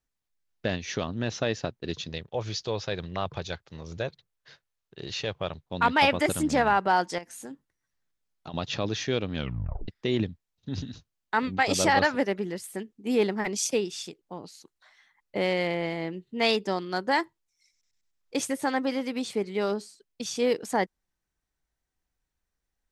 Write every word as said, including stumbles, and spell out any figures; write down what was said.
Ben şu an mesai saatleri içindeyim. Ofiste olsaydım ne yapacaktınız der. E, şey yaparım, konuyu Ama evdesin kapatırım yani. cevabı alacaksın. Ama çalışıyorum ya. Değilim. Bu Ama işe kadar ara basit. verebilirsin. Diyelim hani şey işi olsun. Ee, neydi onun adı? İşte sana belirli bir iş veriliyor. O işi sadece